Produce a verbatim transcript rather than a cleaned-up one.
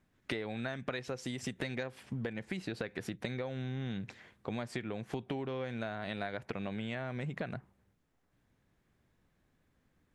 que una empresa así sí tenga beneficios, o sea, que sí tenga un, ¿cómo decirlo?, un futuro en la, en la gastronomía mexicana.